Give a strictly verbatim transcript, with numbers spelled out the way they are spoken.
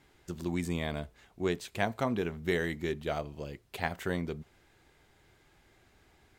of Louisiana, which Capcom did a very good job of like capturing the